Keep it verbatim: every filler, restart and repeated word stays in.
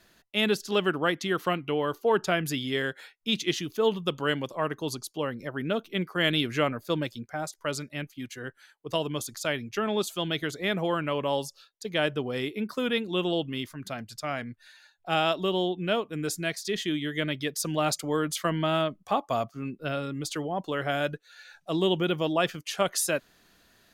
And it's delivered right to your front door four times a year, each issue filled to the brim with articles exploring every nook and cranny of genre filmmaking past, present, and future, with all the most exciting journalists, filmmakers, and horror know-it-alls to guide the way, including little old me from time to time. Uh, little note, in this next issue, you're going to get some last words from uh, Pop Pop. Uh, Mister Wampler had a little bit of a Life of Chuck set